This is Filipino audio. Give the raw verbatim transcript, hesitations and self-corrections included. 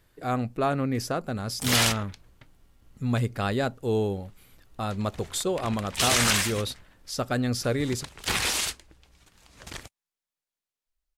Ang plano ni Satanas na mahikayat o uh, matukso ang mga tao ng Diyos sa kanyang sarili